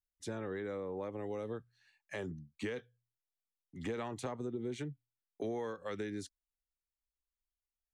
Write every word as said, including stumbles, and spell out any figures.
ten or eight out of eleven or whatever and get get on top of the division? Or are they just